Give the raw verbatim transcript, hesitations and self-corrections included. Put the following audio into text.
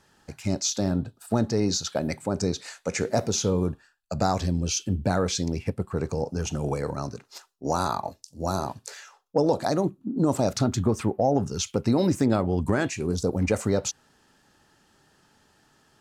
I can't stand Fuentes, this guy Nick Fuentes, but your episode about him was embarrassingly hypocritical. There's no way around it. Wow, wow. Well, look, I don't know if I have time to go through all of this, but the only thing I will grant you is that when Jeffrey Epstein